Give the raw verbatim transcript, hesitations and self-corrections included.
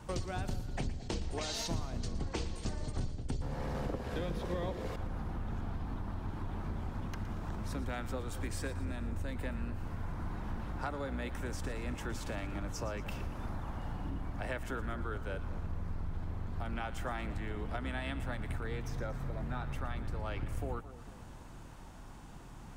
Program? Well, that's fine. Doing squirrel. Sometimes I'll just be sitting and thinking, how do I make this day interesting? And it's like, I have to remember that I'm not trying to, I mean, I am trying to create stuff, but I'm not trying to like force